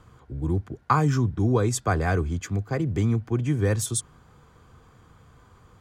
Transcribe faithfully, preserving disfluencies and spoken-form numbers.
O grupo ajudou a espalhar o ritmo caribenho por diversos